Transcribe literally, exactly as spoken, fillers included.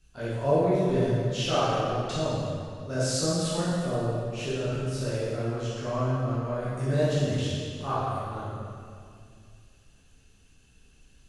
I've always been shy about tone, lest some smart fellow should up and say I was drawing on my imagination. I am not.